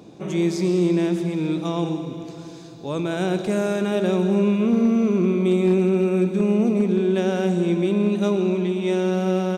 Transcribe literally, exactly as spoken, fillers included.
معجزين في الأرض وما كان لهم من دون الله من أولياء